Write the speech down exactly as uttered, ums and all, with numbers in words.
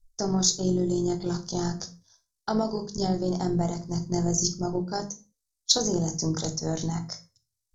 Elektromos élőlények lakják, a maguk nyelvén embereknek nevezik magukat, s az életünkre törnek.